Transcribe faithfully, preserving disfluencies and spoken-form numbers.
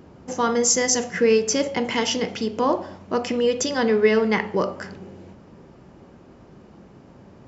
performances of creative and passionate people while commuting on the rail network